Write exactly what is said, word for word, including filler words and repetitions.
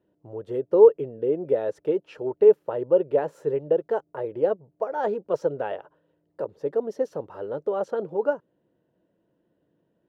मुझे तो इंडेन गैस के छोटे फाइबर गैस सिलेंडर का आइडिया बड़ा ही पसंद आया। कम से कम इसे संभालना तो आसान होगा।